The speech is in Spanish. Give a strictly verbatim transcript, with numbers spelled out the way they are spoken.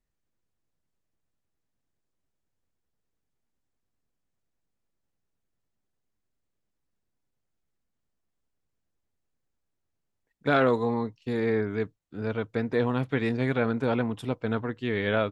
Claro, como que de, de repente es una experiencia que realmente vale mucho la pena porque era